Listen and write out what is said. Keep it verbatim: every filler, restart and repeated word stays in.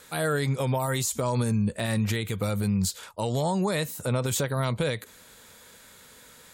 firing Omari Spellman and Jacob Evans, along with another second round pick.